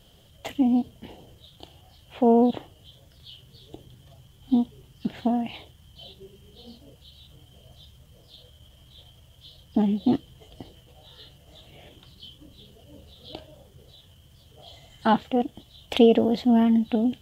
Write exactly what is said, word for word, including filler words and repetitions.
three, four, five, after three rows, one, two,